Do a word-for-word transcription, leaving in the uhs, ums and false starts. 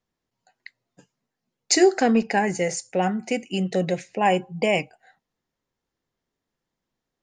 Two kamikazes plummeted into the flight deck.